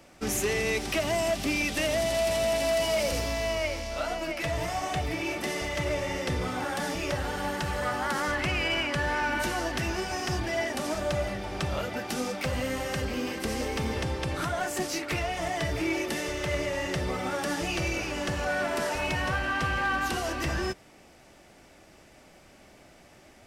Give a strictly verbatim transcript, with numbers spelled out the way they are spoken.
उसे कह भी दे, अब कह भी दे माहिया, जो दिल में हो अब तो कह भी दे, हाँ सच कह भी दे माहिया, जो दिल